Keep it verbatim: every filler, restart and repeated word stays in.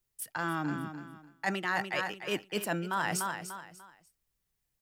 Um, I mean, I, I, it, it's a must.